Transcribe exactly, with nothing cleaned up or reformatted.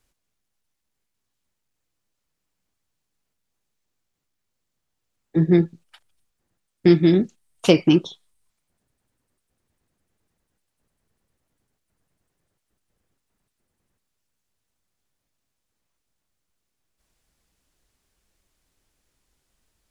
Hı hı, hı hı. Teknik.